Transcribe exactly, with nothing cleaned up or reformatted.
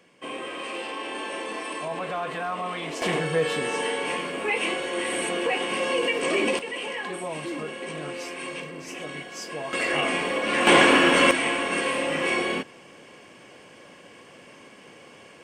Oh my god, get out of my way, you stupid bitches. Quick! Quick! He's gonna hit us! It won't, but, you know, just, just let me just walk up.